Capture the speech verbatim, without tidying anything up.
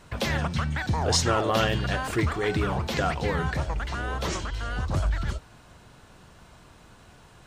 Listen online at freak radio dot org.